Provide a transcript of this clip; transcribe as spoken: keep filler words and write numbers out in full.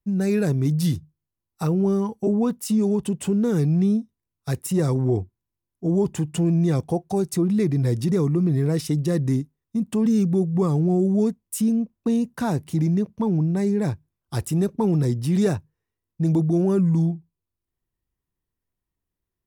náírà méjì. Àwọn owó tí owó tuntun náà ní àti àwọ̀ owó tuntun ni àkọ́kọ́ tí orílẹ̀-èdè Nàìjíríà olómìnira ṣe jáde nítorí gbogbo àwọn owó tí ń pín káàkiri ní pọ́ùn náírà àti ní pọ́ùn Nàìjíríà ní gbogbo wọn lu